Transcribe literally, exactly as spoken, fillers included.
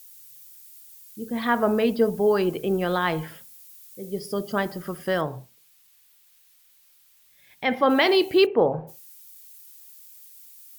You can have a major void in your life that you're still trying to fulfill. And for many people,